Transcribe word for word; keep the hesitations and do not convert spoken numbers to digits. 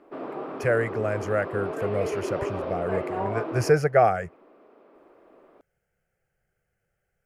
Terry Glenn's record for most receptions by a rookie. I mean, th- this is a guy